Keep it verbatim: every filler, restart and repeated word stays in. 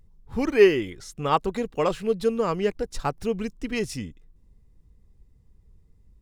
Hurray! স্নাতকের পড়াশোনার জন্য আমি একটা ছাত্রবৃত্তি পেয়েছি।